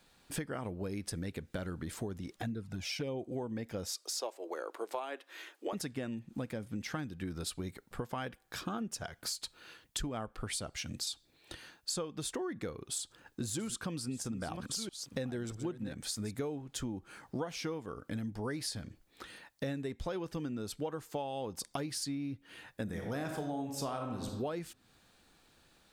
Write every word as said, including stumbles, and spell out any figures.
figure out a way to make it better before the end of the show, or make us self-aware. Provide, once again, like I've been trying to do this week, provide context to our perceptions. So the story goes, Zeus comes into the mountains, and there's wood nymphs, and they go to rush over and embrace him. And they play with him in this waterfall. It's icy, and they laugh alongside him. His wife